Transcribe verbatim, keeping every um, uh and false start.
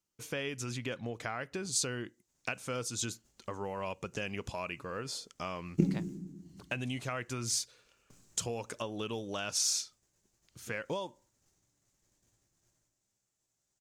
fades as you get more characters. So at first it's just Aurora, but then your party grows. Um, okay. And the new characters talk a little less fair. Well,